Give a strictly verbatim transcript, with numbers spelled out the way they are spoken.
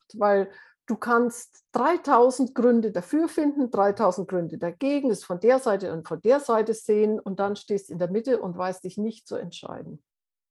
weil du kannst dreitausend Gründe dafür finden, dreitausend Gründe dagegen, es von der Seite und von der Seite sehen und dann stehst du in der Mitte und weißt dich nicht zu entscheiden.